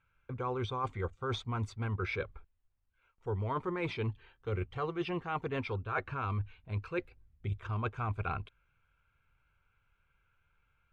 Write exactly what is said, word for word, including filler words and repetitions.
five dollars off your first month's membership. For more information, go to television confidential dot com and click Become a Confidant.